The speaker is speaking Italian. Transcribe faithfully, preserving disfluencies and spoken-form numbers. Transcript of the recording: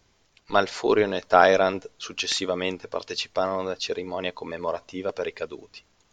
Malfurion e Tyrande successivamente parteciparono alla cerimonia commemorativa per i caduti.